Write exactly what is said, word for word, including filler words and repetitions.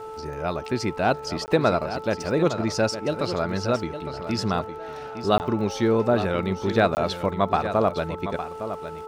generar electricitat, sistema de reciclatge d'aigües grises i altres elements de bioclimatisme. La promoció de Jerònim Pujades forma part de la planificació.